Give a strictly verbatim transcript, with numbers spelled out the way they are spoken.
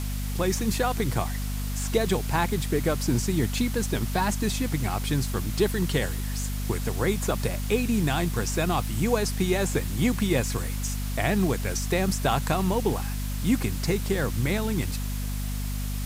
Place in shopping cart. Schedule package pickups and see your cheapest and fastest shipping options from different carriers, with the rates up to eighty-nine percent off U S P S and U P S rates. And with the Stamps dot com mobile app, you can take care of mailing and